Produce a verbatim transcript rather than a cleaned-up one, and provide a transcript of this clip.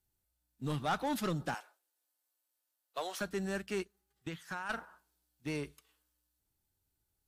nos va a confrontar. Vamos a tener que dejar de